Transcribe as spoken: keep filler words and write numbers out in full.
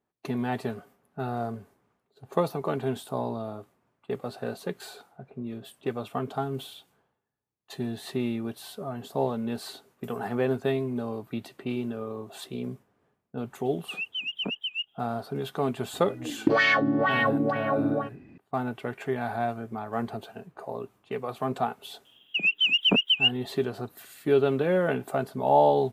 imagine. Um, so first I'm going to install uh, J BOSS Header six. I can use J BOSS runtimes to see which are installed in this. We don't have anything, no V T P, no seam, no rules. Uh, so I'm just going to search and uh, find a directory I have with my runtimes in it called J BOSS runtimes. And you see there's a few of them there, and it finds them all